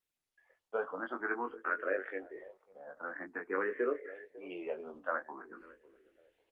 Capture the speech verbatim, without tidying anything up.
Entonces, con eso queremos atraer gente, atraer gente aquí a Vallejeros y alimentar la población.